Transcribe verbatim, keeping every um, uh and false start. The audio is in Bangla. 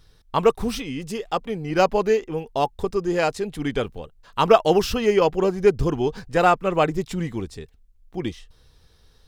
আমরা খুশি যে আপনি নিরাপদে এবং অক্ষতদেহে আছেন চুরিটার পর। আমরা অবশ্যই এই অপরাধীদের ধরব যারা আপনার বাড়িতে চুরি করেছে। পুলিশ